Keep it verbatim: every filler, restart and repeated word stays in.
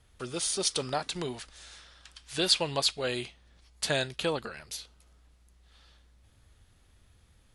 For this system not to move, this one must weigh ten kilograms.